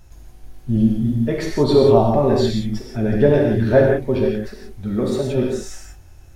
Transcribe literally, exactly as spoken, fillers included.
Il y exposera par la suite à la galerie Red Project de Los Angeles.